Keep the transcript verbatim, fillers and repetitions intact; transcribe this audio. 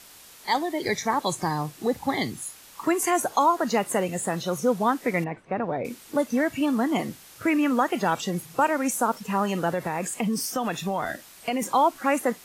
Elevate your travel style with Quince. Quince has all the jet-setting essentials you'll want for your next getaway, like European linen, premium luggage options, buttery soft Italian leather bags, and so much more. And is all priced at